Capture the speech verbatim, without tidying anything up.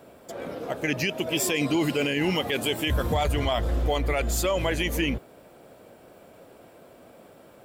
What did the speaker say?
Acredito que sem dúvida nenhuma, quer dizer, fica quase uma contradição, mas enfim.